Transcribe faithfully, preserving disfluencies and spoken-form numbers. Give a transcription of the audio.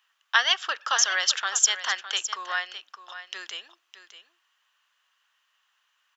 Are there food courts or restaurants near Tan Teck Guan building?